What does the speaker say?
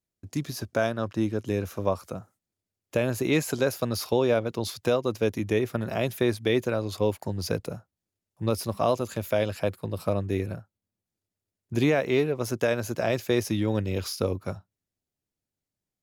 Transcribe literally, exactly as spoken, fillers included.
de typische puinhoop die ik had leren verwachten. Tijdens de eerste les van het schooljaar werd ons verteld dat we het idee van een eindfeest beter uit ons hoofd konden zetten, omdat ze nog altijd geen veiligheid konden garanderen. Drie jaar eerder was er tijdens het eindfeest een jongen neergestoken.